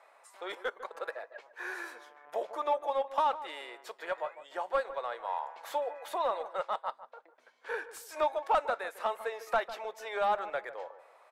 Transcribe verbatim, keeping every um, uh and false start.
ということで僕のこのパーティーちょっとやっぱやばいのかな今クソクソなのかなツチノコパンダで参戦したい気持ちがあるんだけど